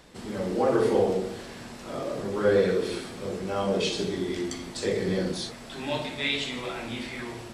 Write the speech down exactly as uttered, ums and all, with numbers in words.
You know, wonderful uh, array of, of knowledge to be taken in. To motivate you and give you